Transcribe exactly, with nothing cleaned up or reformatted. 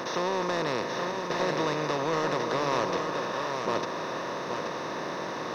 So many peddling the word of God, but